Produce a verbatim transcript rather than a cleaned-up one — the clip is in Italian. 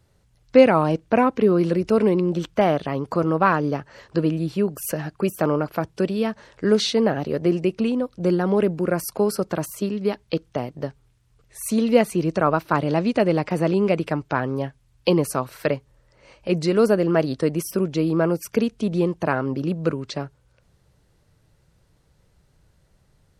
Però è proprio il ritorno in Inghilterra, in Cornovaglia, dove gli Hughes acquistano una fattoria, lo scenario del declino dell'amore burrascoso tra Silvia e Ted. Silvia si ritrova a fare la vita della casalinga di campagna e ne soffre. È gelosa del marito e distrugge i manoscritti di entrambi, li brucia.